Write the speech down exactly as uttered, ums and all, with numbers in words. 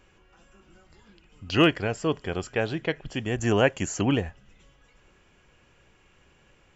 джой красотка расскажи как у тебя дела кисуля